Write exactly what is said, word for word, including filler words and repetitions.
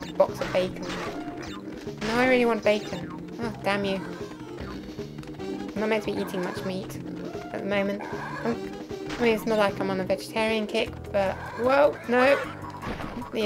box of bacon. No, I really want bacon. Oh, damn you. I'm not meant to be eating much meat at the moment. I'm, I mean, it's not like I'm on a vegetarian kick, but... Whoa, no!